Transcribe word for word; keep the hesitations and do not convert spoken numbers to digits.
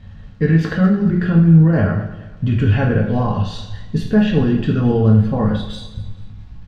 It is currently becoming rare due to habitat loss, especially to the lowland forests.